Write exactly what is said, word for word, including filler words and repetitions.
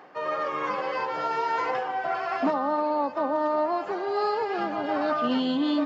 莫不是君